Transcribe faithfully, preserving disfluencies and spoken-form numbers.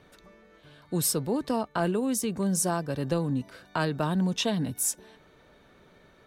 V soboto Alojzij Gonzaga, redovnik, Alban Mučenec,